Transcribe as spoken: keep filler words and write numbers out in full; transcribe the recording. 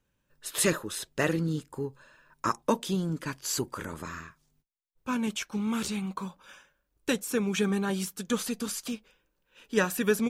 střechu z perníku a okýnka cukrová. Panečku Mařenko, teď se můžeme najíst do sytosti. Já si vezmu